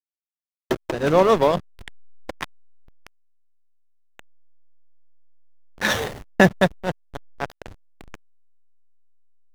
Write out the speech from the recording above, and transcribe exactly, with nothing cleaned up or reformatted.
Ben on le voit.